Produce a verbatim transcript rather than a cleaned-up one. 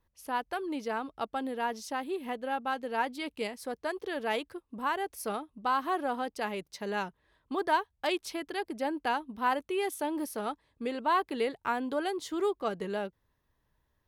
सातम निजाम अपन राजशाही हैदराबाद राज्यकेँ स्वतन्त्र राखि भारतसँ बाहर रहय चाहैत छलाह मुदा एहि क्षेत्रक जनता भारतीय सङ्घसँ मिलबाक लेल आन्दोलन शुरू कऽ देलक।